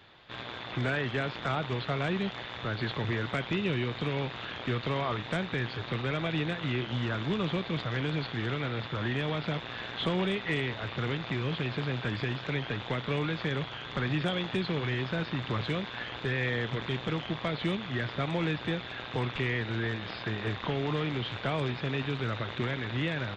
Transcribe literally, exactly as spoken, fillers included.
Una de ellas, A, dos al aire, Francisco Fidel Patiño y otro y otro habitante del sector de la Marina, y, y algunos otros también nos escribieron a nuestra línea WhatsApp sobre eh, al tres veintidós, seiscientos sesenta y seis, treinta y cuatro cero cero, precisamente sobre esa situación, eh, porque hay preocupación y hasta molestia porque el, el, el cobro inusitado, dicen ellos, de la factura de energía en